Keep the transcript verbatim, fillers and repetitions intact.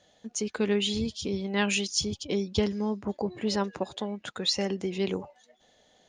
écologique et énergétique est également beaucoup plus importante que celle des vélos.